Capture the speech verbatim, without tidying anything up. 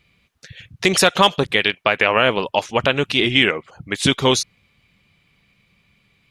Things are complicated by the arrival of Watanuki-Ehiro, Mitsuko's